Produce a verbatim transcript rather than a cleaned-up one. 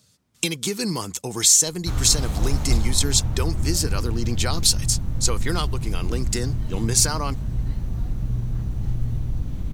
In a given month, over seventy percent of LinkedIn users don't visit other leading job sites. So if you're not looking on LinkedIn, you'll miss out on